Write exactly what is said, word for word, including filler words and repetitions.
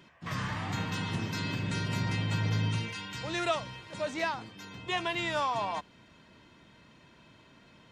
Un libro de poesía. ¡Bienvenido!